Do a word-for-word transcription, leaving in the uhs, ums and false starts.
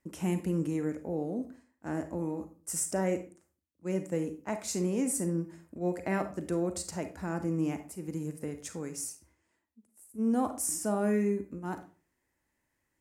camping gear at all, uh, or to stay where the action is and walk out the door to take part in the activity of their choice. It's not so much,